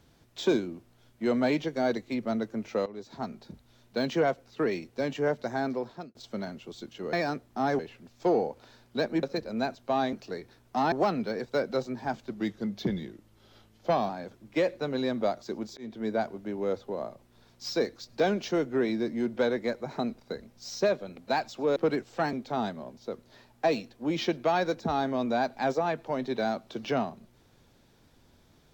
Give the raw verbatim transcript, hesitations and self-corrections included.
Two, your major guy to keep under control is Hunt. Don't you have three? Don't you have to handle Hunt's financial situation? I, I Four, let me with it, and that's buying. I wonder if that doesn't have to be continued. Five, get the million bucks. It would seem to me that would be worthwhile. Six, don't you agree that you'd better get the Hunt thing? Seven, that's where put it frank time on. So, eight, we should buy the time on that, as I pointed out to John.